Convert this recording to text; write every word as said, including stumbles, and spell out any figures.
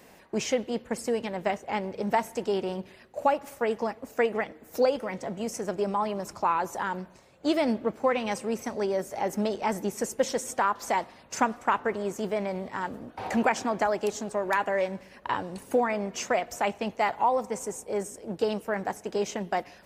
We should be pursuing and, invest and investigating quite fragrant, fragrant, flagrant abuses of the emoluments clause, um, even reporting as recently as, as, May, as the suspicious stops at Trump properties, even in um, congressional delegations, or rather in um, foreign trips. I think that all of this is, is game for investigation, but